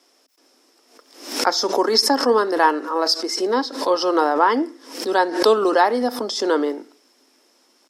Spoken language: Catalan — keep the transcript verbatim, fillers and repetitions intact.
Els socorristes romandran en les piscines o zona de bany durant tot l'horari de funcionament.